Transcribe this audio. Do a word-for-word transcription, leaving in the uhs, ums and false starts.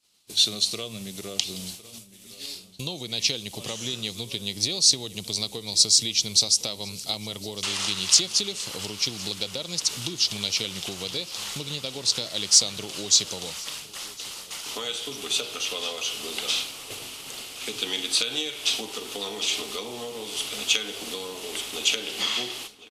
с иностранными гражданами. Новый начальник управления внутренних дел сегодня познакомился с личным составом, а мэр города Евгений Тефтелев вручил благодарность бывшему начальнику УВД Магнитогорска Александру Осипову. Моя служба вся прошла на ваших глазах. Это милиционер, оперуполномоченный уголовного розыска, начальник уголовного розыска, начальник УПУ.